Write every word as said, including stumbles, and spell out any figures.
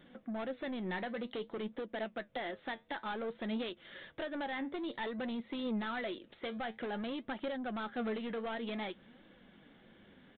மொரிசனின் நடவடிக்கை குறித்து பெறப்பட்ட சட்ட ஆலோசனையை பிரதமர் ஆந்தனி அல்பனீசி நாளை செவ்வாய்க்கிழமை பகிரங்கமாக வெளியிடுவார் என